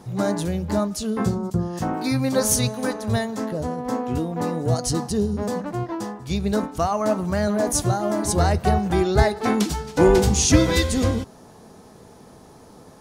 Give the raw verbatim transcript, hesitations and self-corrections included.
my dream come true. Giving a secret man called gloomy what to do. Giving the power of a man that's flower so I can be like you. Oh, shooby-doo.